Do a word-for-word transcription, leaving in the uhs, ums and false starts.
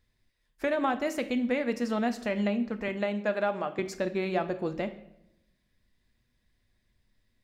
फिर हम आते हैं सेकंड पे which is on as trend line. तो ट्रेंड लाइन पे अगर आप मार्केट्स करके यहाँ पे खोलते हैं